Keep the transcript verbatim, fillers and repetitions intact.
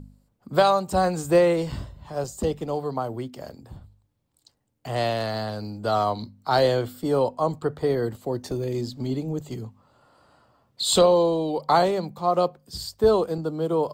Valentine's Day has taken over my weekend, and um, I feel unprepared for today's meeting with you. So I am caught up still in the middle